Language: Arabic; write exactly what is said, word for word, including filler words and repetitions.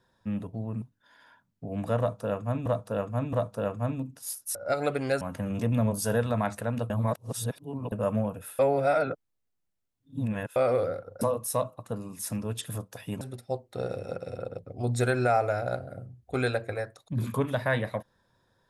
دهون ومغرق ط- فاهم مغرق ط- فاهم مغرق ط- فاهم اغلب الناس. لكن جبنه موتزاريلا مع الكلام ده هم يبقى مقرف. او ها- آه، تسقط السندوتش في الطحينه. الناس بتحط آه، موتزاريلا على كل الاكلات تقريبا. كل حاجه حرفيا.